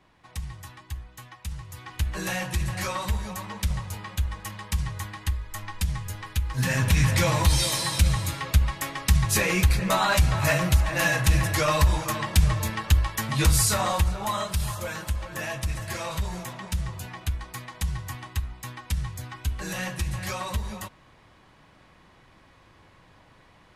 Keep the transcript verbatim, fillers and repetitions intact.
Let it go. Let it go. Take my hand, let it go. You're someone's friend, let it go. Let it go.